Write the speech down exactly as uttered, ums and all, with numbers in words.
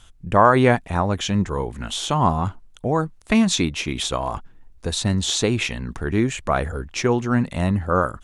Darya Alexandrovna saw, or fancied she saw, the sensation produced by her children and her.